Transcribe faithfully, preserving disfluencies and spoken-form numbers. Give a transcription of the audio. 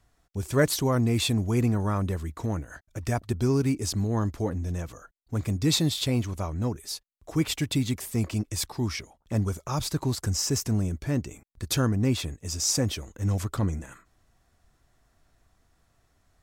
With threats to our nation waiting around every corner, adaptability is more important than ever. When conditions change without notice, quick strategic thinking is crucial. And with obstacles consistently impending, determination is essential in overcoming them.